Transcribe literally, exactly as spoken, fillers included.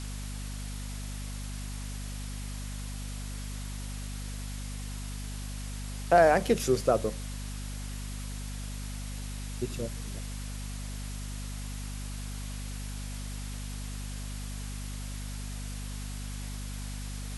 Eh, anche io ci sono stato. Diciamo.